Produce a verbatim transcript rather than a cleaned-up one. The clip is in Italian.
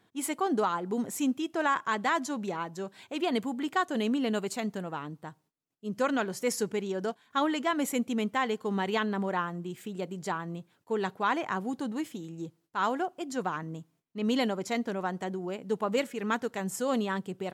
Il secondo album si intitola Adagio Biagio e viene pubblicato nel millenovecentonovanta. Intorno allo stesso periodo ha un legame sentimentale con Marianna Morandi, figlia di Gianni, con la quale ha avuto due figli, Paolo e Giovanni. Nel millenovecentonovantadue, dopo aver firmato canzoni anche per